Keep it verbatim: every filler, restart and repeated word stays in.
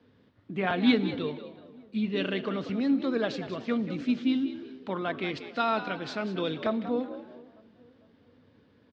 de aliento y de reconocimiento de la situación difícil por la que está atravesando el campo